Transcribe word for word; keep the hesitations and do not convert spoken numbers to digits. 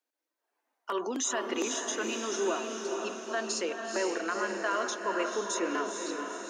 Alguns sacrists són inusuals i poden ser bé ornamentals o bé funcionals.